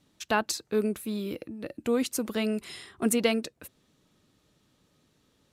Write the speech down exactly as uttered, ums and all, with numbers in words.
Stadt irgendwie durchzubringen. Und sie denkt,